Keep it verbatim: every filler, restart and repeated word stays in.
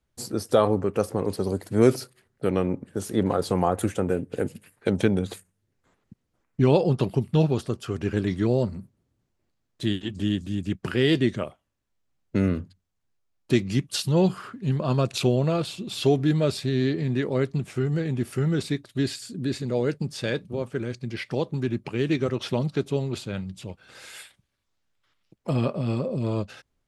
ist darüber, dass man unterdrückt wird, sondern es eben als Normalzustand em em empfindet. Ja, und dann kommt noch was dazu, die Religion, die, die, die, die Prediger. Hm. Die gibt es noch im Amazonas, so wie man sie in die alten Filme, in die Filme sieht, wie es in der alten Zeit war, vielleicht in den Staaten, wie die Prediger durchs Land gezogen sind. Und so. Äh, äh,